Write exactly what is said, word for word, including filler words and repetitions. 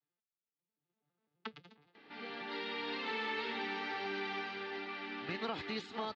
بين رحت يسمع